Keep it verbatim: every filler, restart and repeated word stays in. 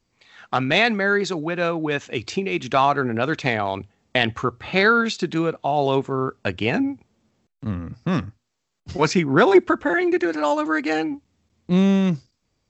A man marries a widow with a teenage daughter in another town and prepares to do it all over again. Mm-hmm. Was he really preparing to do it all over again? Mm,